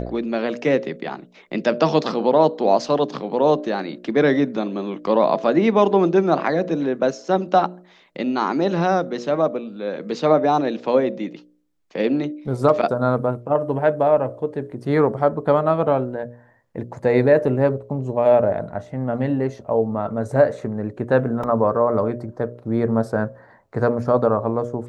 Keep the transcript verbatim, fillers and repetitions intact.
ودماغ الكاتب. يعني انت بتاخد خبرات وعصارة خبرات يعني كبيرة جدا من القراءة. فدي برضو من ضمن الحاجات اللي بستمتع ان اعملها بسبب ال... بسبب يعني الفوائد دي دي. فاهمني؟ ف بالظبط. انا ب- برضه بحب اقرا كتب كتير، وبحب كمان اقرا ال- الكتيبات اللي هي بتكون صغيره، يعني عشان ما ملش او ما ما ازهقش من الكتاب اللي انا بقراه. لو جبت كتاب كبير مثلا، كتاب مش هقدر اخلصه،